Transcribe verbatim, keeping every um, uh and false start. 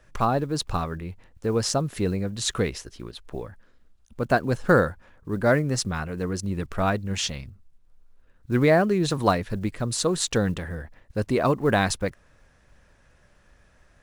pride of his poverty, there was some feeling of disgrace that he was poor, but that with her, regarding this matter, there was neither pride nor shame. The realities of life had become so stern to her that the outward aspect